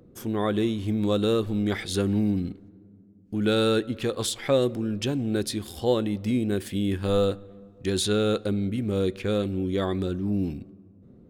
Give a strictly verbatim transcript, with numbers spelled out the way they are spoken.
عليهم ولا هم يحزنون أولئك أصحاب الجنة خالدين فيها جزاء بما كانوا يعملون